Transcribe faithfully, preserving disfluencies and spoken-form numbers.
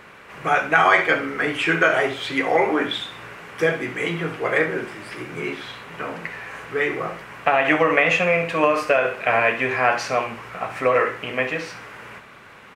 But now I can make sure that I see always third dimensions, whatever this thing is, you know, very well. Uh, you were mentioning to us that uh, you had some uh, floater images.